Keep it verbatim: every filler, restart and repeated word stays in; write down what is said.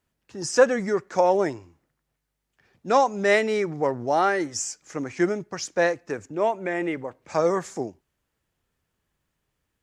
Consider your calling. Not many were wise from a human perspective. Not many were powerful.